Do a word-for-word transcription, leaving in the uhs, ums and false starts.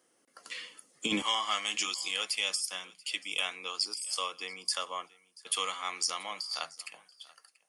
اینها همه جزئیاتی هستند که بی اندازه ساده میتوان به طور همزمان ثبت کرد.